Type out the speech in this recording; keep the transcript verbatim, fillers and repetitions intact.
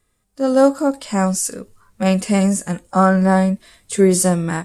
The local council maintains an online tourism map.